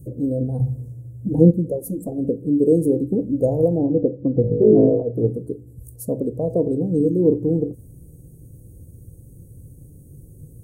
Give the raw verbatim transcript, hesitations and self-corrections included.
இந்த nineteen thousand five hundred இந்த range வரைக்கும் தாராளமாக வந்து டச் பண்ணுறதுக்கு நிறைய வாய்ப்புகள் இருக்குது. ஸோ அப்படி பார்த்தோம் அப்படின்னா நியர்லி ஒரு டூ ஹண்ட்ரட்